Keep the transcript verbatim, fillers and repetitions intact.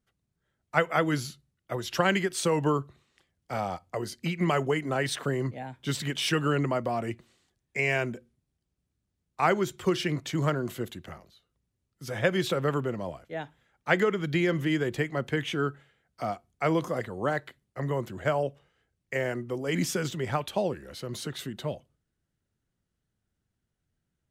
I, I was I was trying to get sober. Uh, I was eating my weight in ice cream yeah. just to get sugar into my body. And I was pushing two hundred fifty pounds. It's the heaviest I've ever been in my life. Yeah. I go to the D M V. They take my picture. Uh, I look like a wreck. I'm going through hell. And the lady says to me, how tall are you? I said, I'm six feet tall.